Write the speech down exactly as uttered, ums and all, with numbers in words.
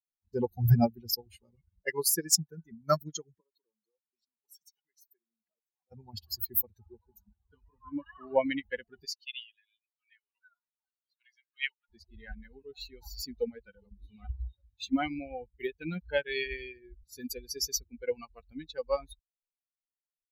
deloc convenabilă sau ușoară. Adică o să se resimtă în timp. N-am făcut nicio cumpărătură. Dar nu mă știu să fie foarte plăcut. E o problemă cu oamenii care plătesc chiriile în euro. Spre exemplu, eu plătesc chiria în euro și o să se simtă mai tare la buzunar. Și mai am o prietenă care se înțelesese să cumpere un apartament și avea